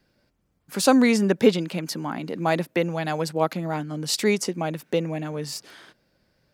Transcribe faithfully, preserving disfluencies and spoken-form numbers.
For some reason, the pigeon came to mind. It might have been when I was walking around on the streets. It might have been when I was